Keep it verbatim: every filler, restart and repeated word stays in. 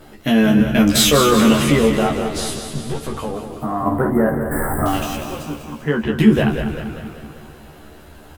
and and serve in a field that was difficult, uh, but yet uh, she wasn't prepared to do that.